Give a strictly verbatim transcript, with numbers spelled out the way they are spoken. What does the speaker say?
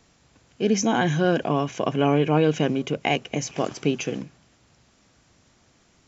It is not unheard of for a royal family to act as sports patron